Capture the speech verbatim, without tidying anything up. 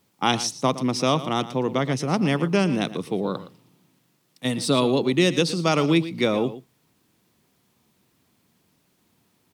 I thought to myself, and I told Rebecca, I said, I've never done that before. And so what we did, this was about a week ago.